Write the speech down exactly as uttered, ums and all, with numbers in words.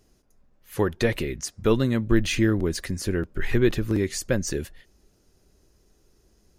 For decades, building a bridge here was considered prohibitively expensive.